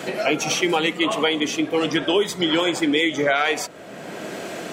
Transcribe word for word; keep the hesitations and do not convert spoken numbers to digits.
A gente estima ali que a gente vai investir em torno de dois milhões e meio de reais